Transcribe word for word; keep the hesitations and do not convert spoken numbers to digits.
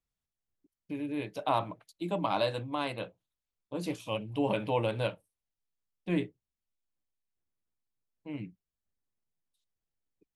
对对对，这啊，一个马来人卖的，而且很多很多人的，对，嗯，